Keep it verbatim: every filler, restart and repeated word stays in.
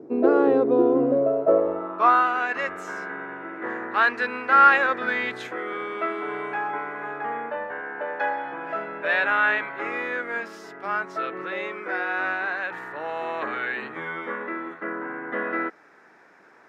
undeniable, but it's undeniably true that I'm irresponsibly mad for you.